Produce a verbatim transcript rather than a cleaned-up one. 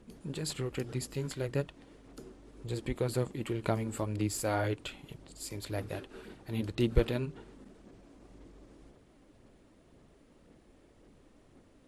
Just rotate these things like that, just because of it will coming from this side, it seems like that. And hit the tick button.